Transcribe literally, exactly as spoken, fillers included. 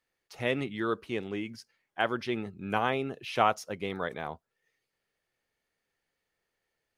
ten European leagues, averaging nine shots a game right now.